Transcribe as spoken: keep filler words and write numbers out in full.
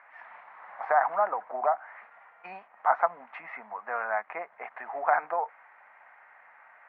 O sea, es una locura y pasa muchísimo. De verdad que estoy jugando